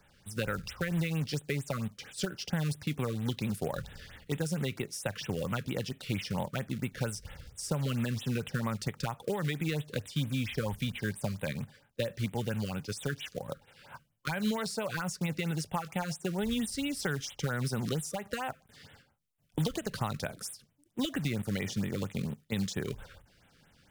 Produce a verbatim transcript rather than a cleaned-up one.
that are trending just based on search terms people are looking for. It doesn't make it sexual. It might be educational. It might be because someone mentioned a term on TikTok, or maybe a, a T V show featured something that people then wanted to search for. I'm more so asking at the end of this podcast that when you see search terms and lists like that, look at the context. Look at the information that you're looking into.